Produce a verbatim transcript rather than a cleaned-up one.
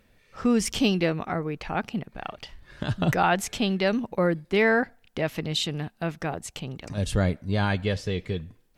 Whose kingdom are we talking about? God's kingdom or their definition of God's kingdom? That's right. Yeah, I guess they could